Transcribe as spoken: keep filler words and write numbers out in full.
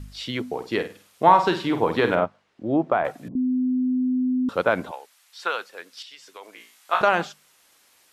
七火箭，蛙式七火箭呢，五百核弹头射程七十公里。啊，当然，